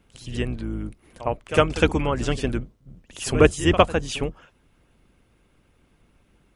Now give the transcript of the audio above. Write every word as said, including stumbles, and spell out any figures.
qui viennent de... Alors, terme très commun, les gens qui viennent de... qui sont baptisés par tradition,